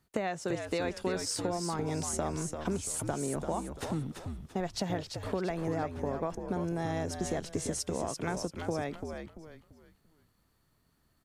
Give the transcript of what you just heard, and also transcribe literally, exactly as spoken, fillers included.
Det er så viktig, og jeg tror det er så mange som har mistet mye håp. Jeg vet ikke helt hvor lenge det har pågått, men spesielt de siste årene så tror jeg